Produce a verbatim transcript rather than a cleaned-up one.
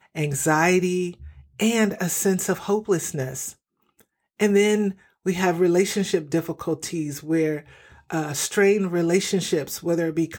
anxiety, and a sense of hopelessness. And then we have relationship difficulties where uh, strained relationships, whether it be